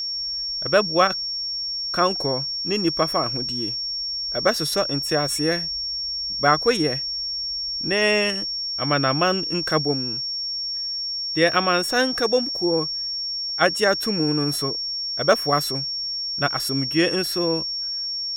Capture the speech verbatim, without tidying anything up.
ɛbɛboa kankɔ ne nipa fa ahodie, ɛbɛsosɔ nteaseɛ. Baako yɛ ne amanaman nkabom. Deɛ amansan nkabom kuo agye ato mu no nso ɛbɛfoa so, na asomdwie nso